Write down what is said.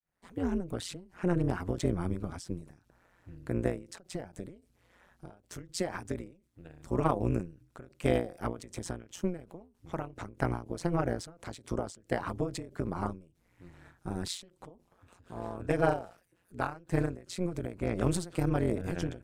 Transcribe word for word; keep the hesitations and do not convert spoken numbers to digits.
참여하는 것이 하나님의 아버지의 마음인 것 같습니다. 음. 근데 이 첫째 아들이 어, 둘째 아들이 네. 돌아오는 그렇게 아버지 재산을 축내고 허랑방탕하고 생활해서 다시 돌아왔을 때 아버지의 그 마음이 음. 어, 싫고 어, 내가 나한테는 내 친구들에게 염소새끼 한 마리 네. 해준 적이